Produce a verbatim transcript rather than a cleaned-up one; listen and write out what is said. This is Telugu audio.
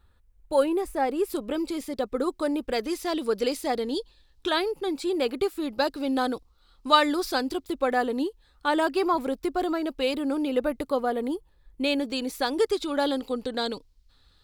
పోయినసారి శుభ్రం చేసేటప్పుడు కొన్ని ప్రదేశాలు వదిలేసారని క్లయింట్ నుంచి నెగటివ్ ఫీడ్బ్యాక్ విన్నాను. వాళ్ళు సంతృప్తి పడాలని, అలాగే మా వృత్తిపరమైన పేరును నిలబెట్టుకోవాలని నేను దీని సంగతి చూడాలనుకుంటున్నాను.